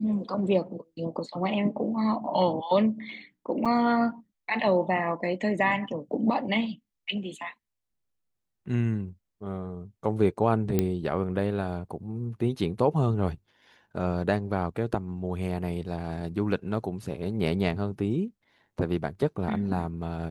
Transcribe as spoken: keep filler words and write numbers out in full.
Ừm, công việc, kiểu, cuộc sống của em cũng, ơ, ổn, cũng, ơ, bắt đầu vào cái thời gian, kiểu, cũng bận ấy. Anh thì sao? Ừm, ờ, công việc của anh thì dạo gần đây là cũng tiến triển tốt hơn rồi. Ờ, đang vào cái tầm mùa hè này là du lịch nó cũng sẽ nhẹ nhàng hơn tí. Tại vì bản chất là anh Ừm. làm ờ,